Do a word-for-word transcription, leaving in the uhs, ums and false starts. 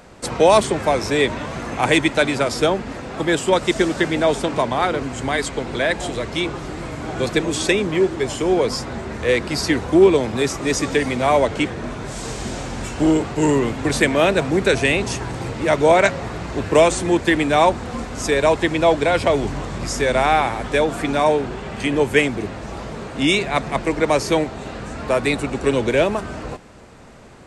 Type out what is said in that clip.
Possam fazer a revitalização. Começou aqui pelo Terminal Santo Amaro, um dos mais complexos aqui. Nós temos cem mil pessoas é, que circulam nesse, nesse terminal aqui por, por, por semana, muita gente. E agora o próximo terminal será o Terminal Grajaú, que será até o final de novembro. E a, a programação está dentro do cronograma.